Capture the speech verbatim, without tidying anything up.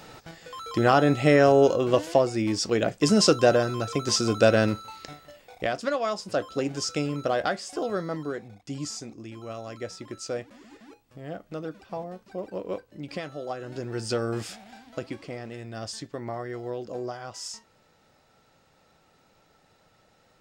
Do not inhale the fuzzies. Wait, isn't this a dead end? I think this is a dead end. Yeah, it's been a while since I played this game, but I, I still remember it decently well, I guess you could say. Yeah, another power-up. Whoa, whoa, whoa. You can't hold items in reserve like you can in uh, Super Mario World, alas.